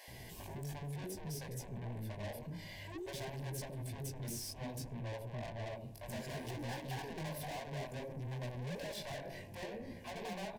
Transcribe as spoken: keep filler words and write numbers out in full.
von vierzehn bis sechzehn Uhr ungefähr laufen. Wahrscheinlich wird es dann von vierzehn bis neunzehn Uhr laufen, aber da kann ich immer Fragen beantworten, die man dann runterschreibt. Denn, hallo Mama,